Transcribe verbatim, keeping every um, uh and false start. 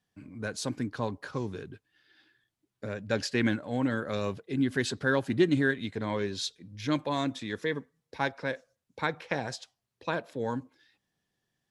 that something called COVID. Uh, Doug Stamen, owner of In Your Face Apparel. If you didn't hear it, you can always jump on to your favorite podca- podcast platform